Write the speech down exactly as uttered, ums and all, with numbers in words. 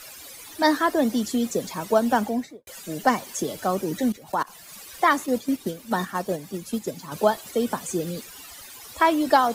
曼哈顿地区检察官办公室腐败且高度政治化，大肆批评曼哈顿地区检察官非法泄密。他预告